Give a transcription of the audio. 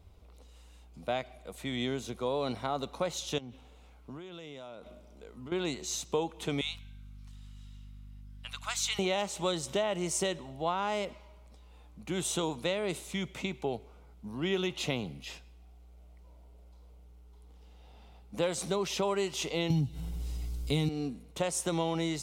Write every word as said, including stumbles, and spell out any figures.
back a few years ago, and how the question really, uh, really spoke to me. And the question he asked was that, he said, why do so very few people really change? There's no shortage in, in testimonies